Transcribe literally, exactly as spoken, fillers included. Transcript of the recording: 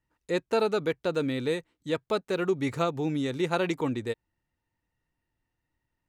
ಎತ್ತರದ ಬೆಟ್ಟದ ಮೇಲೆ ಎಪ್ಪತ್ತೆರೆಡು ಬಿಘಾ ಭೂಮಿಯಲ್ಲಿ ಹರಡಿಕೊಂಡಿದೆ.